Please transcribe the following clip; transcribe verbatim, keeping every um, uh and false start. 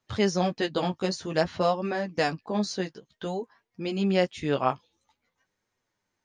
présente donc sous la forme d'un concerto miniature.